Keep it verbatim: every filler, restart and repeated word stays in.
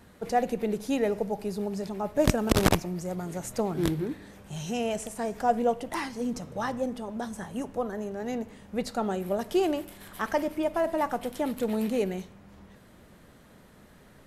Tayari kipindi kile alikopo kizungumzia Tonga Pesa na mimi nilizungumzia Banza Stone. Mhm. Ehe, sasa ikawa vile utadaje nitakuaje mtu Banza yupo na nini na nini vitu kama hivyo. Lakini akaja pia pale pale akatokea mtu mwingine